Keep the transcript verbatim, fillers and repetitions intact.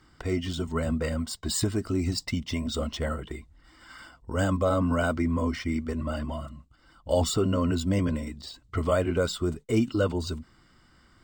pages of Rambam, specifically his teachings on charity. Rambam Rabbi Moshe ben Maimon, also known as Maimonides, provided us with eight levels of